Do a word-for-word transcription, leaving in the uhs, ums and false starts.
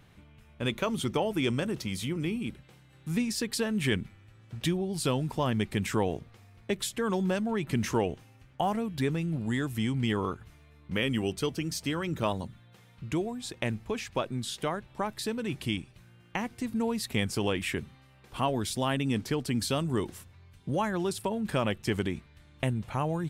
And it comes with all the amenities you need. V six engine, dual zone climate control, external memory control, auto dimming rear view mirror, manual tilting steering column, doors and push button start proximity key, active noise cancellation, power sliding and tilting sunroof, wireless phone connectivity, and power